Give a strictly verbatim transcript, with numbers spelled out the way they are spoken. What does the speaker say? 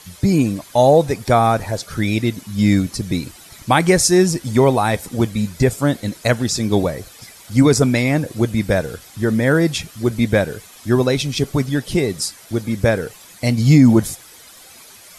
being all that God has created you to be. My guess is your life would be different in every single way. You as a man would be better. Your marriage would be better. Your relationship with your kids would be better. And you would